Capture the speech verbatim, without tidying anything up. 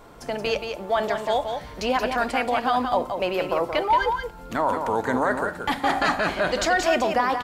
It's going to be wonderful. wonderful. Do you have Do you a turntable at home? home? Oh, maybe, maybe a broken, broken one? one? No, a broken record. The turntable guy